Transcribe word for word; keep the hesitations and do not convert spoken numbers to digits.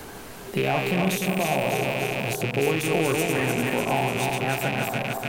The Alchemist and Follows, as the boy's horse ran for almost half an hour.